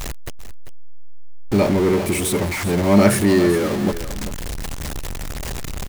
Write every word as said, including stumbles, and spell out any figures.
لا ما جربتش بصراحة، يعني هو انا اخري